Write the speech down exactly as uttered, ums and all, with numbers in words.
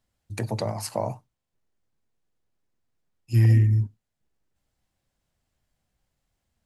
ってことなんですか？ええ。